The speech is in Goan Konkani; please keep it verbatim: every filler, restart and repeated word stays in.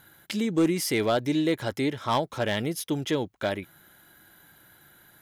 इतली बरी सेवा दिल्ले खातीर हांव खऱ्यांनीच तुमचें उपकारी.